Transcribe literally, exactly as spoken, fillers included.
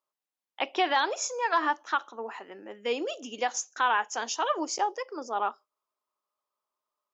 Akka daɣen i s-nniɣ ahat txaqeḍ weḥd-m, daymi i d-gliɣ s tqarɛet-a n ccrab, usiɣ-d ad kem-ẓreɣ.